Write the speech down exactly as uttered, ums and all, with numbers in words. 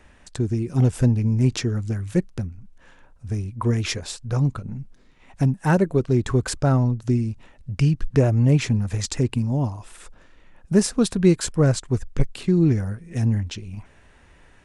to the unoffending nature of their victim, the gracious Duncan, and adequately to expound the deep damnation of his taking off, this was to be expressed with peculiar energy.